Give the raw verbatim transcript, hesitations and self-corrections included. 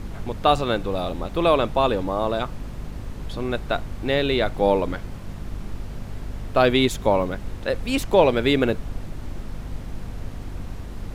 Mutta tasainen tulee olemaan. Tulee olemaan paljon maaleja. Sanon, että neljä kolme. Tai viisi kolme. viisi kolme viimeinen